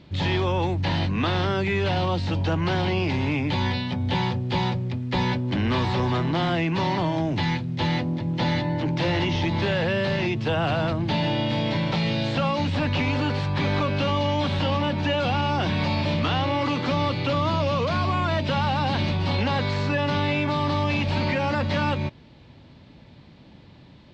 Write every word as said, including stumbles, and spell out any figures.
血を紛らわすために望まないものを手にしていた。そうさ傷つくことを恐れては守ることを覚えた。なくせないものいつからか